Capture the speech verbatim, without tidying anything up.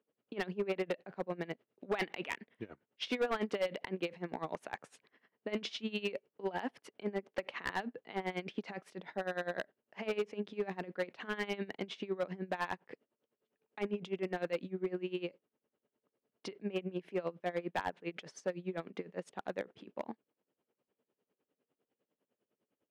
you know, he waited a couple of minutes, went again. Yeah. She relented and gave him oral sex. Then she left in the, the cab, and he texted her, hey, thank you, I had a great time. And she wrote him back, I need you to know that you really d- made me feel very badly, just so you don't do this to other people.